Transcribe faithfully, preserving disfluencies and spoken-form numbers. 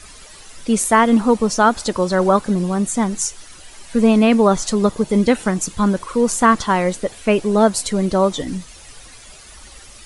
These sad and hopeless obstacles are welcome in one sense, for they enable us to look with indifference upon the cruel satires that fate loves to indulge in.